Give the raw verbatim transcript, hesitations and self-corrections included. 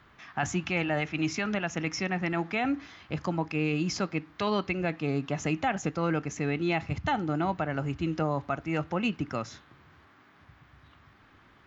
Así que la definición de las elecciones de Neuquén es como que hizo que todo tenga que, que aceitarse, todo lo que se venía gestando, ¿no?, para los distintos partidos políticos.